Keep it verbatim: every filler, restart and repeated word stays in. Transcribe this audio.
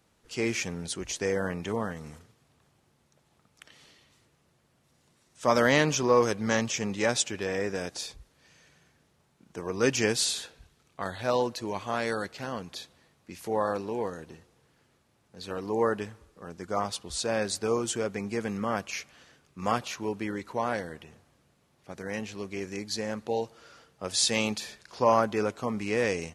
which they are enduring. Father Angelo had mentioned yesterday that the religious are held to a higher account before our Lord. As our Lord, or the Gospel says, those who have been given much, much will be required. Father Angelo gave the example of Saint Claude de la Colombière,